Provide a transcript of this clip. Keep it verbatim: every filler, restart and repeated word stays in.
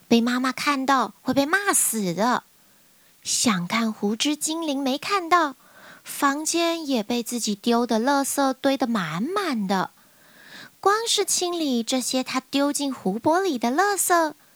被妈妈看到会被骂死的。想看胡之精灵没看到，房间也被自己丢的垃圾堆得满满的。光是清理这些他丢进湖泊里的垃圾，